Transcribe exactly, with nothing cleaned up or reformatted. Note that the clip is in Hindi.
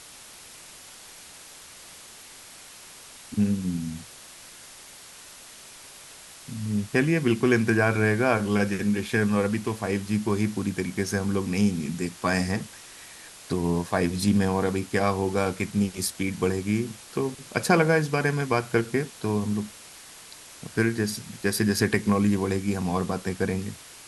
हम्म। हम्म, चलिए बिल्कुल इंतजार रहेगा अगला जनरेशन। और अभी तो फाइव जी को ही पूरी तरीके से हम लोग नहीं देख पाए हैं। तो फाइव जी में और अभी क्या होगा, कितनी स्पीड बढ़ेगी। तो अच्छा लगा इस बारे में बात करके। तो हम लोग फिर जैसे जैसे जैसे टेक्नोलॉजी बढ़ेगी हम और बातें करेंगे।